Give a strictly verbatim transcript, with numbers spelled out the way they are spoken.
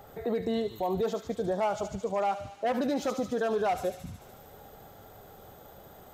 activity phone দিয়ে সবকিছু দেখা সবকিছু করা এভরিথিং সবকিছু এটার মধ্যে আছে